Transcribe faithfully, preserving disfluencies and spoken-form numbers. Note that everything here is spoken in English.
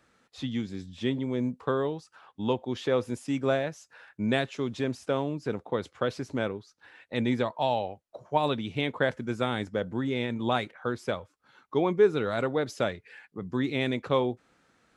She uses genuine pearls, local shells and sea glass, natural gemstones, and of course, precious metals. And these are all quality handcrafted designs by Brianne Light herself. Go and visit her at her website, brianne and co